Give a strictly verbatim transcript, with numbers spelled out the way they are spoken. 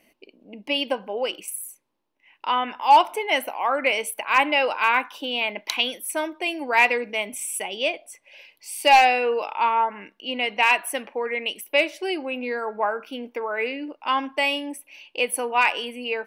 be the voice. Um, often as artists, I know I can paint something rather than say it. So, um, you know, that's important, especially when you're working through um, things. It's a lot easier